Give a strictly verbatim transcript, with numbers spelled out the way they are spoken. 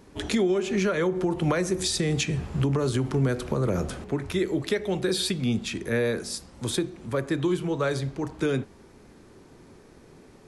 que hoje já é o porto mais eficiente do Brasil por metro quadrado. Porque o que acontece é o seguinte, é, você vai ter dois modais importantes.